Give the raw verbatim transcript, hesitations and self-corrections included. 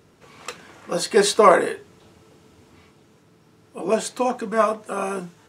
let's get started. Well, let's talk about uh,